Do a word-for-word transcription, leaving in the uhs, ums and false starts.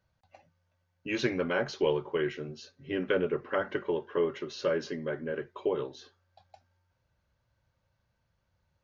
Using the Maxwell equations, he invented a practical approach of sizing magnetic coils.